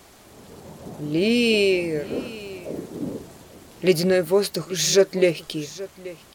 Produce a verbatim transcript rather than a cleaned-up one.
Лир. Ледяной воздух жжет легкие.